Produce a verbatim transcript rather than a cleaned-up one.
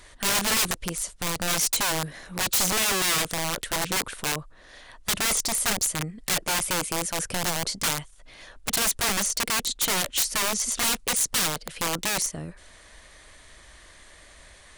I have another piece of bad news too, which is no more than what we had looked for, that Mister Simpson at the Assizes was condemned to death, but has promised to go to church so that his life be spared if he will do so.